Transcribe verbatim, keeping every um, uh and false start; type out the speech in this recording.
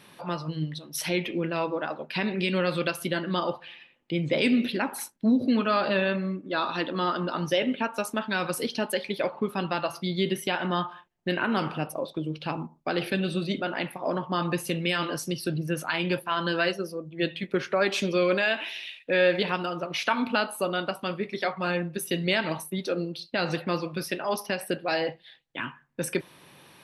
mal so ein, so ein Zelturlaub oder so campen gehen oder so, dass die dann immer auch denselben Platz buchen oder ähm, ja halt immer am, am selben Platz das machen. Aber was ich tatsächlich auch cool fand, war, dass wir jedes Jahr immer einen anderen Platz ausgesucht haben. Weil ich finde, so sieht man einfach auch noch mal ein bisschen mehr und ist nicht so dieses eingefahrene, weißt du, so wir typisch Deutschen so, ne, äh, wir haben da unseren Stammplatz, sondern dass man wirklich auch mal ein bisschen mehr noch sieht und ja, sich mal so ein bisschen austestet, weil ja, es gibt